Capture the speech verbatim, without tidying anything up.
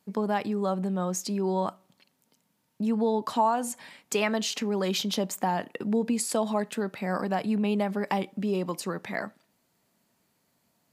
people that you love the most, you will you will cause damage to relationships that will be so hard to repair or that you may never be able to repair.